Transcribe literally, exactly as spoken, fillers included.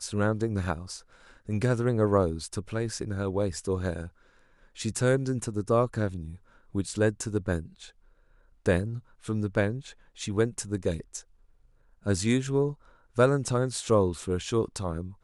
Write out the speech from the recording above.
surrounding the house, and gathering a rose to place in her waist or hair, she turned into the dark avenue which led to the bench. Then, from the bench, she went to the gate. As usual, Valentine strolled for a short time